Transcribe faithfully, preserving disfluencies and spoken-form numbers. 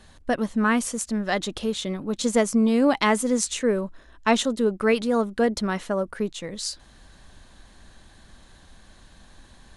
But with my system of education, which is as new as it is true, I shall do a great deal of good to my fellow creatures.